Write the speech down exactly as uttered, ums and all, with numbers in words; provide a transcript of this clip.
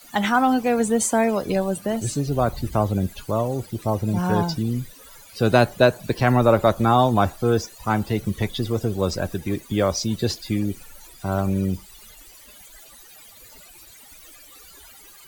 And how long ago was this? Sorry, what year was this? This is about two thousand twelve, two thousand thirteen. Wow. So that, that the camera that I've got now, my first time taking pictures with it was at the B R C, just to um,